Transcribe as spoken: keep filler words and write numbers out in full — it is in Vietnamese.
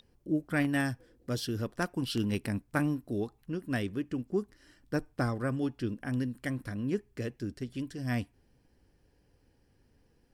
Ukraine và sự hợp tác quân sự ngày càng tăng của nước này với Trung Quốc đã tạo ra môi trường an ninh căng thẳng nhất kể từ Thế chiến thứ hai.